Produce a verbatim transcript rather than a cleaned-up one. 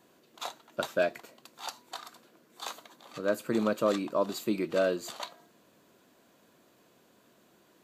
effect. So that's pretty much all you all this figure does.